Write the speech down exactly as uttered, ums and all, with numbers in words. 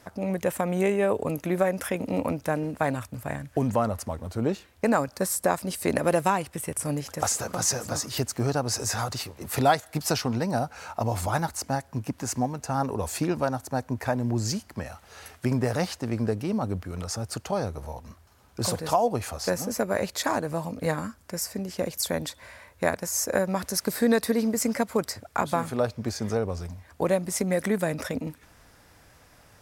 mit der Familie und Glühwein trinken und dann Weihnachten feiern. Und Weihnachtsmarkt natürlich? Genau, das darf nicht fehlen. Aber da war ich bis jetzt noch nicht. Das was, was, was ich jetzt gehört habe, ist, ist, ich, vielleicht gibt es das schon länger, aber auf Weihnachtsmärkten gibt es momentan oder auf vielen Weihnachtsmärkten keine Musik mehr. Wegen der Rechte, wegen der GEMA-Gebühren. Das sei zu teuer geworden. Das ist oh, doch das, traurig fast. Das ne? ist aber echt schade. Warum? Ja, das finde ich ja echt strange. Ja, das äh, macht das Gefühl natürlich ein bisschen kaputt. Aber vielleicht ein bisschen selber singen. Oder ein bisschen mehr Glühwein trinken.